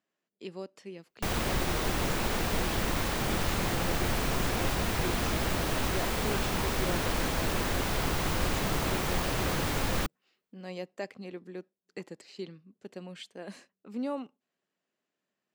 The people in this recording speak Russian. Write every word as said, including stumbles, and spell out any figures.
И вот я включила. Но я так не люблю этот фильм, потому что в нем